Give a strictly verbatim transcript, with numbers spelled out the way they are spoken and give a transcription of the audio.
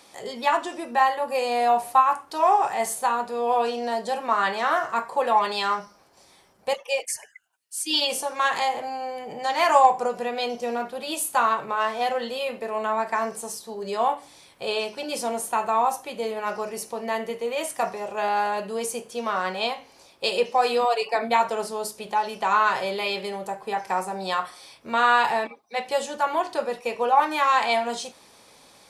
Il viaggio più bello che ho fatto è stato in Germania, a Colonia, perché sì, insomma, eh, mh, non ero propriamente una turista, ma ero lì per una vacanza studio e quindi sono stata ospite di una corrispondente tedesca per eh, due settimane e, e poi ho ricambiato la sua ospitalità e lei è venuta qui a casa mia. Ma eh, mi è piaciuta molto perché Colonia è una città